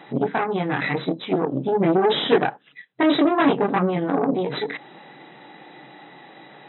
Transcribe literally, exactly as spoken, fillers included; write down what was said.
一方面呢还是具有一定的优势的，但是另外一个方面呢，我们也是